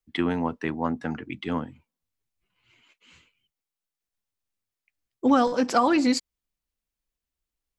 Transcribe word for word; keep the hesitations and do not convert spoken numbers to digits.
doing what they want them to be doing? Well, it's always used